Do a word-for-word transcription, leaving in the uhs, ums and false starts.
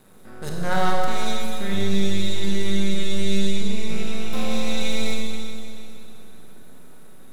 but now be free.